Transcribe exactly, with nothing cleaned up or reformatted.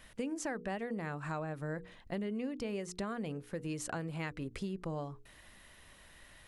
Things are better now, however, and a new day is dawning for these unhappy people.